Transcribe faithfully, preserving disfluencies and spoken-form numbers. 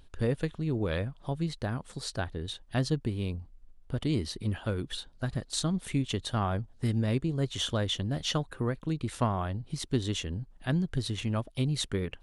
perfectly aware of his doubtful status as a being, but is in hopes that at some future time there may be legislation that shall correctly define his position and the position of any spirit